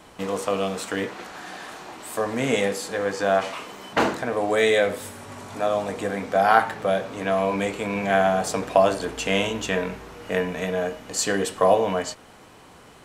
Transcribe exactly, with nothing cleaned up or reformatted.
needles out on the street. For me, it's, it was a, kind of a way of not only giving back, but you know, making uh, some positive change in, in, in a, a serious problem. I